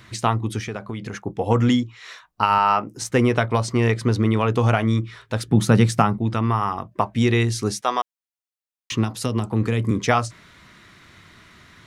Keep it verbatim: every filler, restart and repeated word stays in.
stánku, což je takový trošku pohodlí. A stejně tak vlastně, jak jsme zmiňovali to hraní, tak spousta těch stánků tam má papíry s listama, napsat na konkrétní čas.